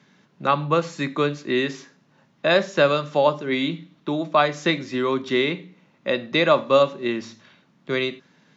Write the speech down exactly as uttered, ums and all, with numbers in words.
number sequence is S seven four three two five six zero J and date of birth is twenty